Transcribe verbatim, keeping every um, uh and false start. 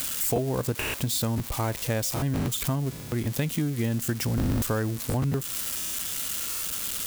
four of the Dungeon Zone podcast. I'm your host, Comic Cody, and thank you again for joining me for a wonderful